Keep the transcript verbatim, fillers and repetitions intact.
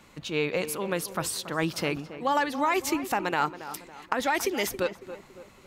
you. It's almost frustrating. While I was writing Femina, I was writing this book